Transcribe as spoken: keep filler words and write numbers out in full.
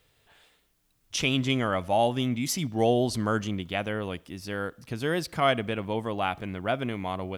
changing or evolving? Do you see roles merging together? Like, is there, because there is quite a bit of overlap in the revenue model with